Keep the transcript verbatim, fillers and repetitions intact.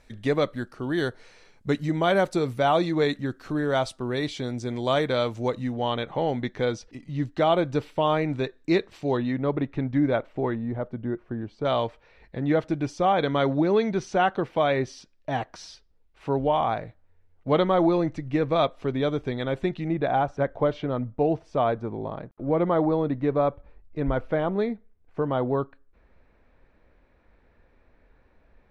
give up your career, but you might have to evaluate your career aspirations in light of what you want at home, because you've got to define the it for you. Nobody can do that for you. You have to do it for yourself. And you have to decide, am I willing to sacrifice X for Y? What am I willing to give up for the other thing? And I think you need to ask that question on both sides of the line. What am I willing to give up in my family for my work